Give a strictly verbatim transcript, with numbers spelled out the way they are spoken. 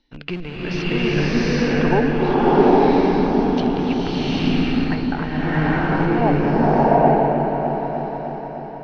Genehmes Wesen, drum die Liebe, ein anderer.